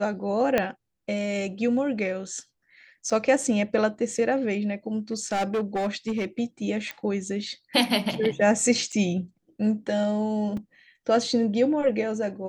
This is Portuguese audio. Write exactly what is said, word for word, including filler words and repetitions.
agora é Gilmore Girls. Só que assim, é pela terceira vez, né? Como tu sabe, eu gosto de repetir as coisas que eu já assisti. Então, tô assistindo Gilmore Girls agora.